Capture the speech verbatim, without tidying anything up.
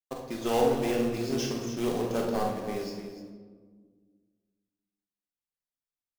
Die Sorgen wären diese schon früher untertan gewesen.